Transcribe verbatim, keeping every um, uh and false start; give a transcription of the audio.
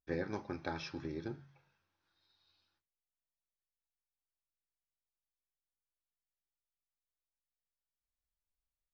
inverno ou quando está a chover.